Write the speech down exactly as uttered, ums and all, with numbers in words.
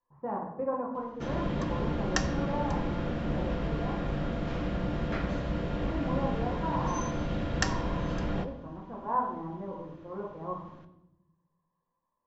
O sea, pero a los cuarenta y nueve años, por esa locura, estoy muy abierta a, a, a eso, no cerrarme a mí, todo lo que hago